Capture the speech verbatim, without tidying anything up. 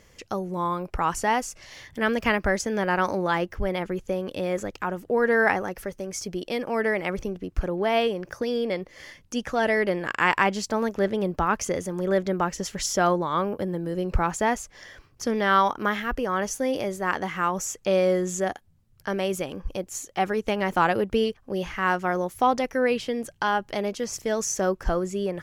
a long process, and I'm the kind of person that I don't like when everything is like out of order. I like for things to be in order and everything to be put away and clean and decluttered, and I, I just don't like living in boxes, and we lived in boxes for so long in the moving process. So now my happy, honestly, is that the house is amazing. It's everything I thought it would be. We have our little fall decorations up, and it just feels so cozy and